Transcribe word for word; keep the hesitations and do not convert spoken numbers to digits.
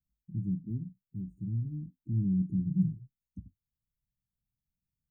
Japó, Austràlia i Nova Caledònia.